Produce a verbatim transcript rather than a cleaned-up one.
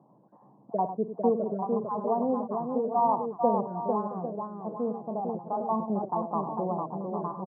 อย่าคิดคิวกับเรานะคะเพราะว่านี่คือก็เกินเกินได้ถ้าคือแสดงก็ต้องมีไปต่อด้วยนะคะ